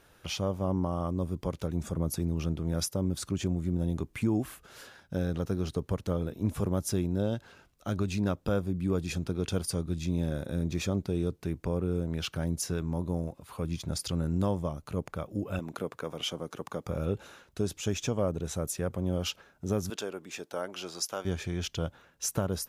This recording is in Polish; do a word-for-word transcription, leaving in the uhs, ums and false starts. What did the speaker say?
Warszawa ma nowy portal informacyjny Urzędu Miasta. My w skrócie mówimy na niego piów, dlatego że to portal informacyjny, a godzina P wybiła dziesiątego czerwca o godzinie dziesiątej i od tej pory mieszkańcy mogą wchodzić na stronę nowa kropka u m kropka warszawa kropka p l. To jest przejściowa adresacja, ponieważ zazwyczaj robi się tak, że zostawia się jeszcze stare